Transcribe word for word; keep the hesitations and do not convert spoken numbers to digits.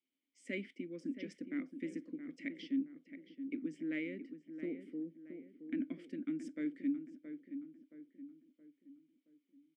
Safety wasn't just about physical protection. It was layered, thoughtful, and often unspoken.